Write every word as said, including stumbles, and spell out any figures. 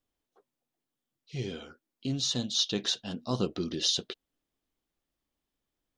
Here, incense sticks and other Buddhist supplies